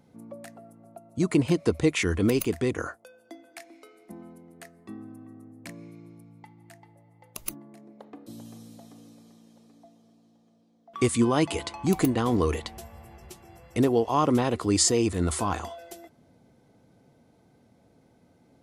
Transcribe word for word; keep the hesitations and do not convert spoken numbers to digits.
You can hit the picture to make it bigger. If you like it, you can download it, and it will automatically save in the file.